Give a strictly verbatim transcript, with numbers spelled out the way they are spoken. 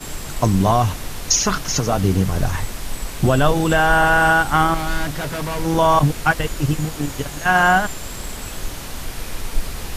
अल्लाह सख्त सजा देने वाला है। वलौला अन कतबल्लाहु अलैहिमुल जज़ा,